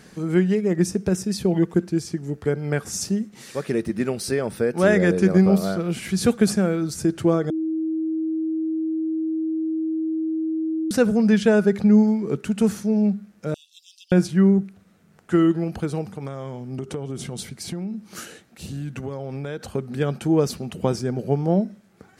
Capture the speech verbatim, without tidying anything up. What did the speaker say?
Veuillez la laisser passer sur le côté, s'il vous plaît. Merci. Je crois qu'elle a été dénoncée, en fait. Ouais, elle a été dénoncée. Ouais. Je suis sûr que c'est, c'est toi. Nous avons déjà avec nous, tout au fond, euh, Damasio, que l'on présente comme un auteur de science-fiction, qui doit en être bientôt à son troisième roman,